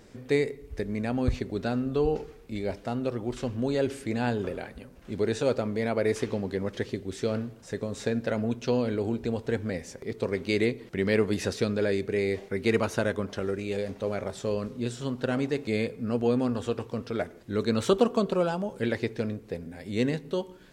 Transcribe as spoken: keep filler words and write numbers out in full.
Terminamos ejecutando y gastando recursos muy al final del año. Y por eso también aparece como que nuestra ejecución se concentra mucho en los últimos tres meses. Esto requiere, primero, visación de la I P R E, requiere pasar a Contraloría en toma de razón, y esos son trámites que no podemos nosotros controlar. Lo que nosotros controlamos es la gestión interna, y en esto